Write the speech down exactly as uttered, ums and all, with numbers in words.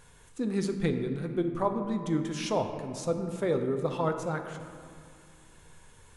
in his opinion, had been probably due to shock and sudden failure of the heart's action.